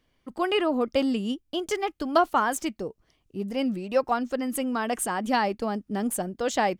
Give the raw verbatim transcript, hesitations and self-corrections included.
ಉಳ್ಕೊಂಡಿರೋ ಹೋಟೆಲ್‌ಲಿ internet ತುಂಬಾ fast ಇತ್ತು. ಇದ್ರಿಂದ್ ವಿಡಿಯೋ ಕಾನ್ಫರೆನ್ಸಿಂಗ್ ಮಾಡಕ್ ಸಾಧ್ಯ ಆಯ್ತು ಅಂತ ನಂಗ್ ಸಂತೋಷ ಆಯ್ತು.